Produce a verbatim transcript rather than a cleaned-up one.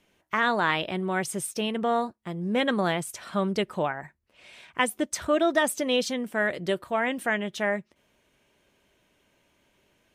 ally in more sustainable and minimalist home decor. As the total destination for decor and furniture,